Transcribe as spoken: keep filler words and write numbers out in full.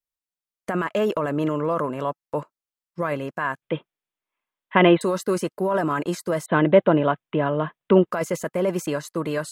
Tämä ei ole minun loruni loppu, Riley päätti. Hän ei suostuisi kuolemaan istuessaan betonilattialla tunkkaisessa televisiostudiossa